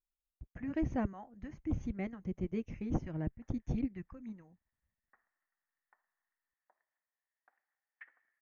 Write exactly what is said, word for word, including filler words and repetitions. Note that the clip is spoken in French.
Plus récemment, deux spécimens ont été décrits sur la petite île de Comino.